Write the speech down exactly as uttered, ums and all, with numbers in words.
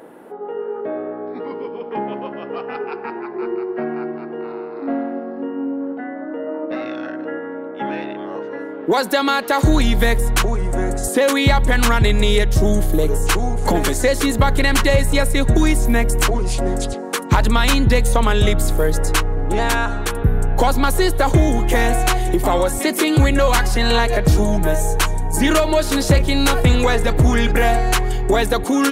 What's the matter, who he vex? Who he vex? Say we up and running here, true flex. True flex. Conversations back in them days, yeah, say who is next? Who is next? Had my index on my lips first. Yeah. Cause my sister, who cares? If I was sitting with no action like a true mess. Zero motion shaking, nothing, where's the pool breath? Where's the cool